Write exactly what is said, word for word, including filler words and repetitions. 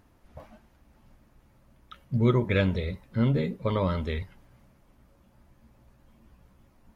Burro grande, ¿ande o no ande?